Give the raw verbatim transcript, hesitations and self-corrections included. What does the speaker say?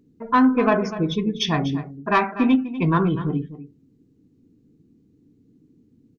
anche varie specie di uccelli, rettili e mammiferi.